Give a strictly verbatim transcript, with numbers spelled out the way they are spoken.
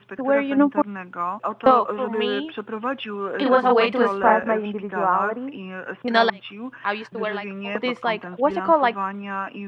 spektra sanitarnego o to, żeby przeprowadził kontrolę w szpitalach i sprawdził wyżywienie pod kątem zbilansowania i